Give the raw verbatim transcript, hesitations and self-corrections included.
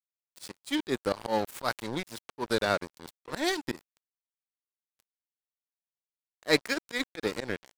Shit, you did the whole fucking, we just pulled it out and just branded. Hey, good thing for the internet.